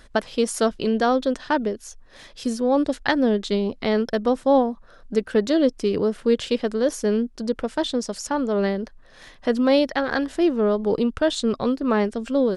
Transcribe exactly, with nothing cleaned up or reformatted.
but his self-indulgent habits, his want of energy, and, above all, the credulity with which he had listened to the professions of Sunderland, had made an unfavourable impression on the mind of Louis.